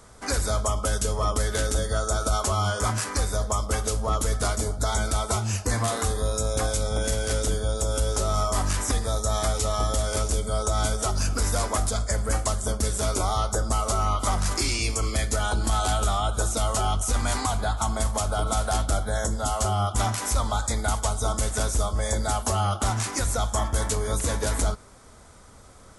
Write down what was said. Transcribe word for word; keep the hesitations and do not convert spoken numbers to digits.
Ese papi tu papi desde que se te baila. Ese papi tu papi está de un canada. Y más Mister Watcher, every box of is a Lord in my rock. Even my grandmother, Lord, that's a rock. See my mother and my father, Lord, I got them a rock. Some are in a pants, some is a some in a frock. Yes, I pump it, do you say there's a